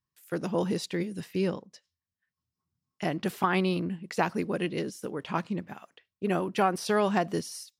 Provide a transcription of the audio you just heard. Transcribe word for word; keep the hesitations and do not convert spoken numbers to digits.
for the whole history of the field and defining exactly what it is that we're talking about. You know, John Searle had this